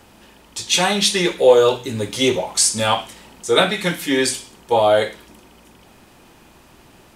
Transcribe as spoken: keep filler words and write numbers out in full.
to change the oil in the gearbox. Now, so don't be confused by